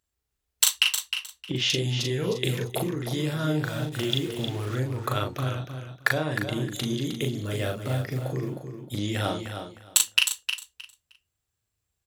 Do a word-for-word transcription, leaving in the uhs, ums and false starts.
Ishengyero erikuru ry'eihanga riri omu rurembo Kampala kandi riri enyima ya banka enkuru y'eihanga.